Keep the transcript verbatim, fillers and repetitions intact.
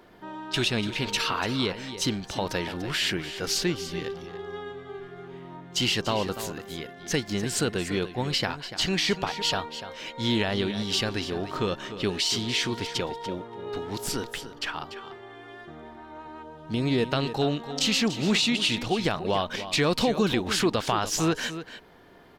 就像一片茶叶浸泡在如水的岁月里。即使到了子夜，在银色的月光下，青石板上依然有异乡的游客用稀疏的脚步独自品尝。明月当空，其实无需举头仰望，只要透过柳树的发丝，